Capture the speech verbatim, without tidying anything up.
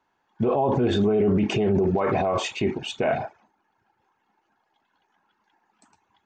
The office later became the White House Chief of Staff.